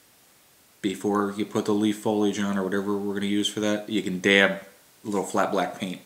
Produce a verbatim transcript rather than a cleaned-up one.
before you put the leaf foliage on or whatever we're going to use for that, you can dab a little flat black paint